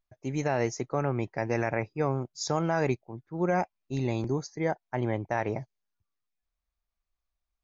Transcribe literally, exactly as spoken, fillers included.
actividades económicas de la región son la agricultura y la industria alimentaria.